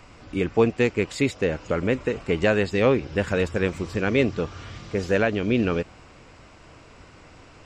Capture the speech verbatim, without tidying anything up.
Y el puente que existe actualmente, que ya desde hoy deja de estar en funcionamiento, que es del año mil novecientos